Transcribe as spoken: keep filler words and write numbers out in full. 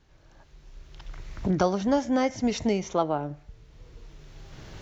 должна знать смешные слова